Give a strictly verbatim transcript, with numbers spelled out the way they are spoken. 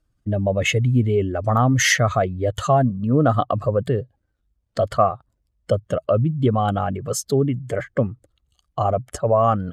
न मम शरीरे लवणांशः यथा न्यूनः अभवत् तथा तत्र अविद्यमानानि वस्तूनि द्रष्टुम् आरब्धवान्।